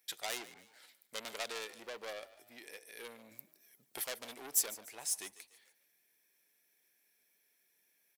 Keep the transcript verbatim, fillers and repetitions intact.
treiben. Wenn man gerade lieber über, wie äh, befreit man den Ozean von Plastik,